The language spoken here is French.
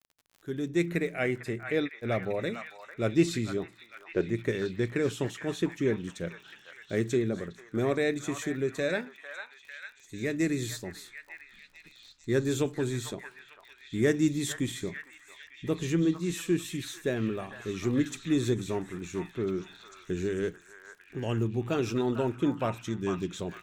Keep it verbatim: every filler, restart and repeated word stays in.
que le décret a été élaboré, la décision, le décret, décret au sens conceptuel du terme, a été élaboré. Mais en réalité, sur le terrain, il y a des résistances, il y a des oppositions, il y a des discussions. Donc je me dis, ce système-là, et je multiplie les exemples, je peux, je, dans le bouquin, je n'en donne qu'une partie d'exemples.